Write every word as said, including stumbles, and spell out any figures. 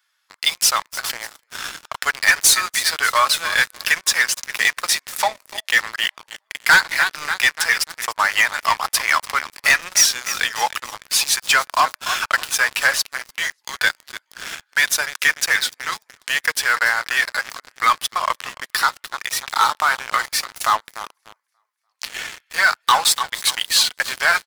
ensom affære. Og på den anden side viser det også, at gentagelsen kan ændre sin form igennem livet. En gang handlede gentagelsen for Marianne om at tage op på den anden side af jordkloden, sige sit job op og give sig i kast med en ny uddannelse. Mens at gentagelsen nu virker til at være det at kunne blomstre og blive bekræftet i sit arbejde og i sin faglighed. Her afslutningsvis er det værd